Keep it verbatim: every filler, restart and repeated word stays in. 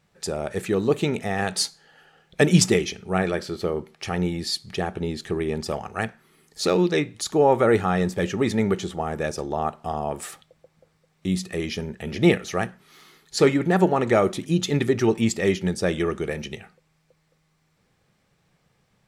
Uh, if you're looking at an East Asian, right? Like so, so Chinese, Japanese, Korean, so on, right? So they score very high in spatial reasoning, which is why there's a lot of East Asian engineers, right? So you would never want to go to each individual East Asian and say, you're a good engineer.